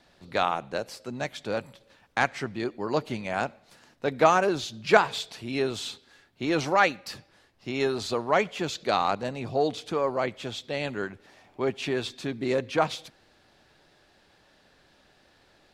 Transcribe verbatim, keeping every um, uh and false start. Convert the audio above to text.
God. That's the next attribute we're looking at. That God is just. He is, he is right. He is a righteous God, and he holds to a righteous standard, which is to be a just